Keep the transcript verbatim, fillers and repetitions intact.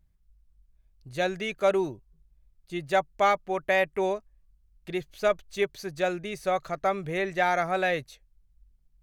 जल्दी करु, चिज़्ज़पा potato crisps chips जल्दीसँ खतम भेल जा रहल अछि।